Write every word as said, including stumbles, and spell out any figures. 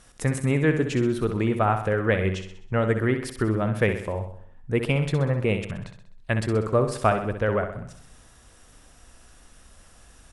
Since neither the Jews would leave off their rage, nor the Greeks prove unfaithful, they came to an engagement, and to a close fight with their weapons.